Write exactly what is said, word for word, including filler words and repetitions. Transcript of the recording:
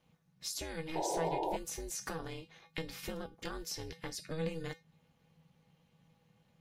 Stern has cited Vincent Scully and Philip Johnson as early met